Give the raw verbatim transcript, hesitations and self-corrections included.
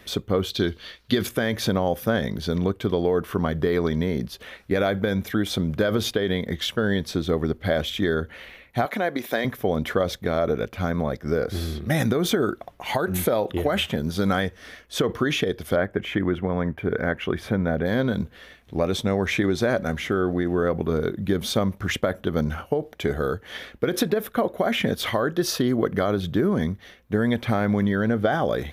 supposed to give thanks in all things and look to the Lord for my daily needs. Yet I've been through some devastating experiences over the past year. How can I be thankful and trust God at a time like this? Mm. Man, those are heartfelt yeah. questions. And I so appreciate the fact that she was willing to actually send that in and let us know where she was at. And I'm sure we were able to give some perspective and hope to her. But it's a difficult question. It's hard to see what God is doing during a time when you're in a valley.